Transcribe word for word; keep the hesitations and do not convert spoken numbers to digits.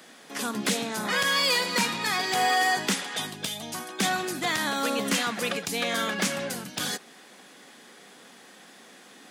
Come down. Oh, you make my love come down. Bring it down, bring it down.